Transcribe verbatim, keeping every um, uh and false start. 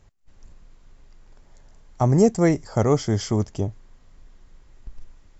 а мне твои хорошие шутки